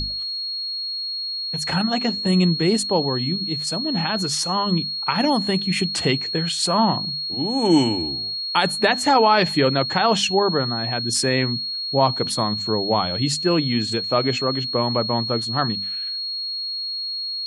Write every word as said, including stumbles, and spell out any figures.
It's kind of like a thing in baseball where you, if someone has a song, I don't think you should take their song. Ooh. I, that's how I feel. Now, Kyle Schwarber and I had the same walk-up song for a while. He still uses it, Thuggish, Ruggish, Bone by Bone Thugs and Harmony.